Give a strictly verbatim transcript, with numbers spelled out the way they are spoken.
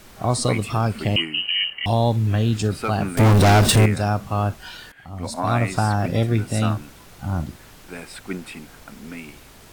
Also, the podcast, all major platforms, iTunes, iPod, uh, Spotify, everything. Um, They're squinting at me.